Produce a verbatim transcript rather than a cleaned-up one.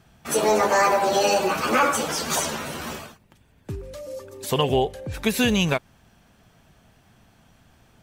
自分のガードが緩んだかなっていう気がします。その後、複数人が